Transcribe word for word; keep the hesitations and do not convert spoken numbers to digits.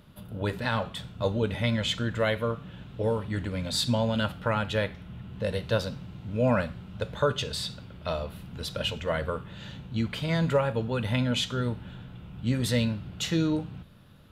without a wood hanger screwdriver, or you're doing a small enough project that it doesn't warrant the purchase of the special driver, you can drive a wood hanger screw using two